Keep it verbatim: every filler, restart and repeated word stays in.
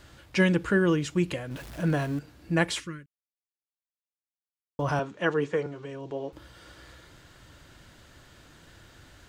during the pre-release weekend, and then next Friday we'll have everything available